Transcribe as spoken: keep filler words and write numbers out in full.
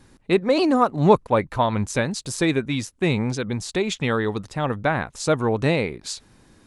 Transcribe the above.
It may not look like common sense to say that these things have been stationary over the town of Bath several days.